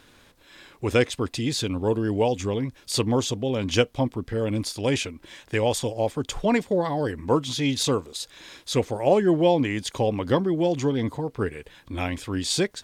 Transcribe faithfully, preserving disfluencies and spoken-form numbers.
With expertise in rotary well drilling, submersible, and jet pump repair and installation, they also offer twenty-four hour emergency service. So for all your well needs, call Montgomery Well Drilling Incorporated, nine three six,